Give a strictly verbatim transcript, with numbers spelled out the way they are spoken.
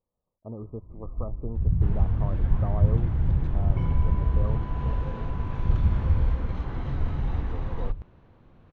and it was just refreshing to see that kind of style um, in the film.